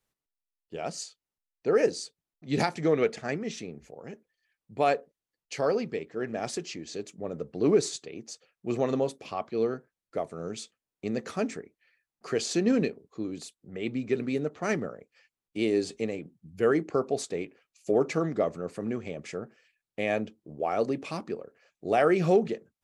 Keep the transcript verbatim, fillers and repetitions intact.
Yes, there is. You'd have to go into a time machine for it. But Charlie Baker in Massachusetts, one of the bluest states, was one of the most popular governors in the country. Chris Sununu, who's maybe going to be in the primary, is in a very purple state, four-term governor from New Hampshire, and wildly popular. Larry Hogan,